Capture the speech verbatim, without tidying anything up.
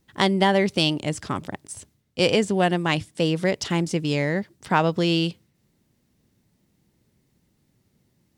Another thing is conference. It is one of my favorite times of year, probably